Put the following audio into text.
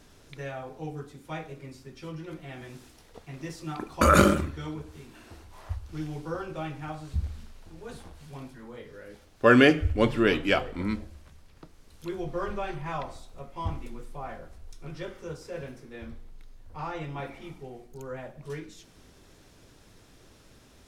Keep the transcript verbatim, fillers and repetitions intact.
thou over to fight against the children of Ammon, and didst not cause us to go with thee. We will burn thine houses. It was one through eight, right? Pardon me? One through eight, yeah. Mm-hmm. We will burn thine house upon thee with fire. And Jephthah said unto them, I and my people were at great